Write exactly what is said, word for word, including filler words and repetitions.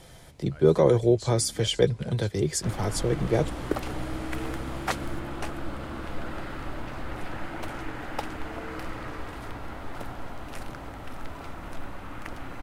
Die Bürger Europas verschwenden unterwegs in Fahrzeugen Wert.